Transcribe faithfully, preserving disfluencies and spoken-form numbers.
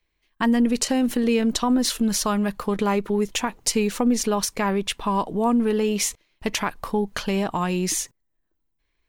And then a return for Liam Thomas from the Sign record label with track two from his Lost Garage Part one release, a track called Clear Eyes.